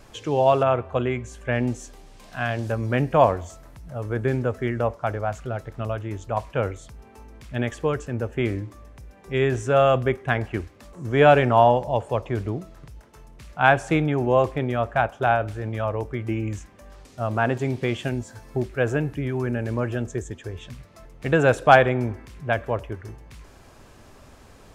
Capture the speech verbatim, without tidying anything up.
To all our colleagues, friends and mentors uh, within the field of cardiovascular technologies, doctors and experts in the field, is a big thank you. We are in awe of what you do. I've seen you work in your cath labs, in your O P Ds, uh, managing patients who present to you in an emergency situation. It is aspiring that what you do.